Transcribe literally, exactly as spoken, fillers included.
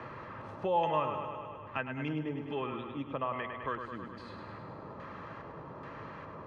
formal and meaningful economic pursuits.